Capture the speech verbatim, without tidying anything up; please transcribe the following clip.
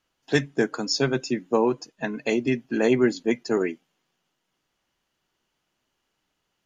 split the Conservative vote and aided Labour's victory.